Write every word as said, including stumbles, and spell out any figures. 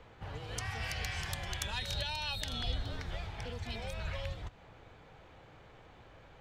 Nice job. So maybe it'll change his mind.